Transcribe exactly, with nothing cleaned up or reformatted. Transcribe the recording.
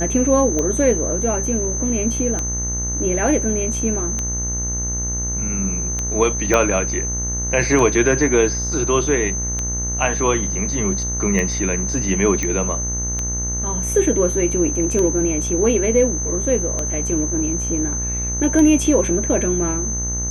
呃，听说五十岁左右就要进入更年期了，你了解更年期吗？嗯，我比较了解，但是我觉得这个四十多岁，按说已经进入更年期了，你自己没有觉得吗？哦，四十多岁就已经进入更年期，我以为得五十岁左右才进入更年期呢。那更年期有什么特征吗？